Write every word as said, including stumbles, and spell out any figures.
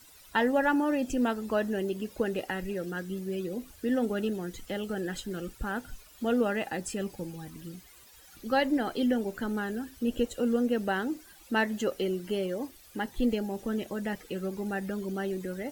Alwora moriti mag godno nigi kuonde ariyo mag yueyo miluongo ni Mount Elgon National Park moluore achiel kuom wadgi. Godno iluongo kamano nikech oluonge bang' mar Jo-Elgeyo ma kinde moko ne odak e rogo madongo mayudore